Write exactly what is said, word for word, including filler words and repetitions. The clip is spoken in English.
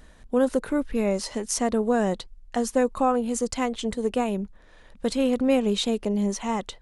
One of the croupiers had said a word, as though calling his attention to the game, but he had merely shaken his head.